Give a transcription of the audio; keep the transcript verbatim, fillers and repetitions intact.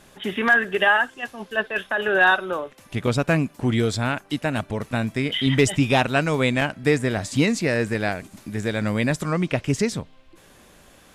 Muchísimas gracias, un placer saludarlos. Qué cosa tan curiosa y tan aportante investigar la novena desde la ciencia, desde la, desde la novena astronómica. ¿Qué es eso?